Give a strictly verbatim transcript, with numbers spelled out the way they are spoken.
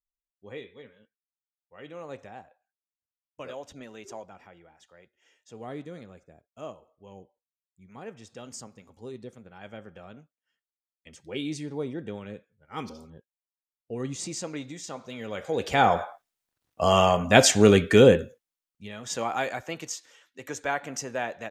wait, wait a minute. Why are you doing it like that? But ultimately, it's all about how you ask, right? So why are you doing it like that? Oh, well, you might have just done something completely different than I've ever done. And it's way easier the way you're doing it than I'm doing it. Or you see somebody do something, you're like, holy cow, um, that's really good. You know, so I, I think it's it goes back into that that